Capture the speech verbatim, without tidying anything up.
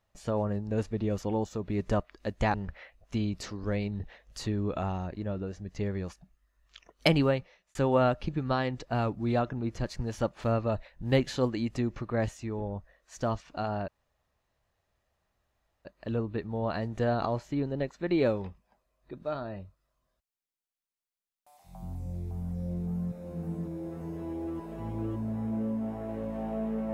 so on. In those videos I'll also be adapt adapting the terrain to uh, you know, those materials. Anyway, so uh, keep in mind uh, we are going to be touching this up further. Make sure that you do progress your stuff uh, a little bit more, and uh, I'll see you in the next video. Goodbye.